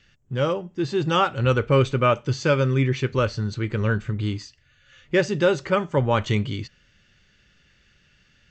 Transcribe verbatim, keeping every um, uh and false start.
No, this is not another post about the seven leadership lessons we can learn from geese. Yes, it does come from watching geese.